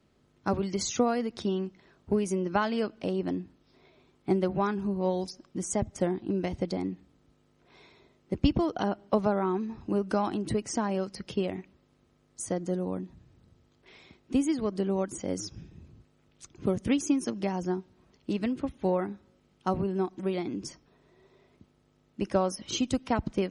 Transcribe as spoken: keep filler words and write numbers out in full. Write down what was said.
I will destroy the king who is in the valley of Avon, and the one who holds the scepter in Beth-Eden. The people of Aram will go into exile to Kir, said the Lord. This is what the Lord says. For three sins of Gaza, even for four, I will not relent. Because she took captive